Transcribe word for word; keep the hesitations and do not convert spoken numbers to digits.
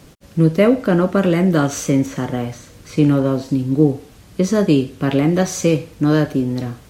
Noteu que no parlem dels sense res, sinó dels ningú, és a dir, parlem de ser, no de tindre.